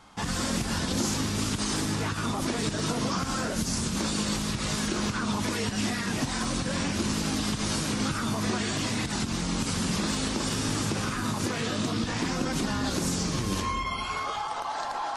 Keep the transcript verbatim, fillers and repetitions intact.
I'm afraid of the worst. I'm afraid I can't help it. I'm afraid I can't. I'm afraid of Americans.